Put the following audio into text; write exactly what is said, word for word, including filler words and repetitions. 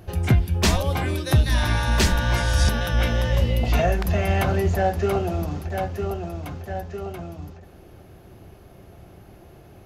Je perds les atomes, atomes, atomes.